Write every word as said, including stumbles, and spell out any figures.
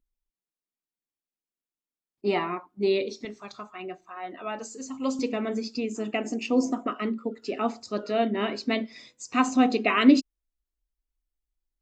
Ja, ne, ich bin voll drauf reingefallen. Aber das ist auch lustig, wenn man sich diese ganzen Shows noch mal anguckt, die Auftritte, ne? Ich meine, es passt heute gar nicht